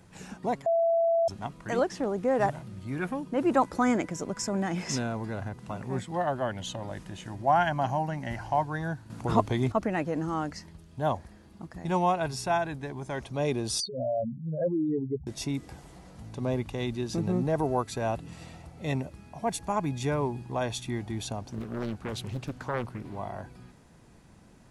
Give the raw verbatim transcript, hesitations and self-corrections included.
Like, is it not pretty? It looks really good. Isn't that beautiful? Maybe don't plant it because it looks so nice. No, we're going to have to plant it. We're, we're, our garden is so late this year. Why am I holding a hog ringer? Poor little piggy. Hope you're not getting hogs. No. Okay. You know what? I decided that with our tomatoes, um, you know, every year we get the cheap tomato cages, and mm-hmm. it never works out. And I watched Bobby Joe last year do something that really impressed me. He took concrete wire